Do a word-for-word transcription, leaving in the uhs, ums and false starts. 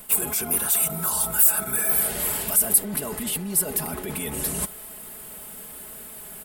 Ich wünsche mir das enorme Vermögen, was als unglaublich mieser Tag beginnt.